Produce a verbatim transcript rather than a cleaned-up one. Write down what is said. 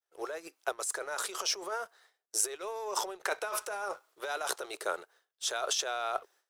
אולי המסקנה הכי חשובה, זה לא, איך אומרים, כתבת והלכת מכאן. שה... שה...